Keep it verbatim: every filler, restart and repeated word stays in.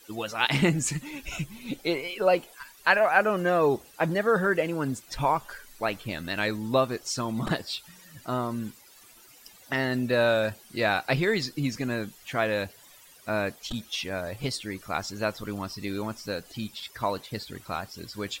was I? it, it, like I don't I don't know. I've never heard anyone talk like him, and I love it so much. Um, and uh, yeah, I hear he's he's gonna try to uh, teach uh, history classes. That's what he wants to do. He wants to teach college history classes, which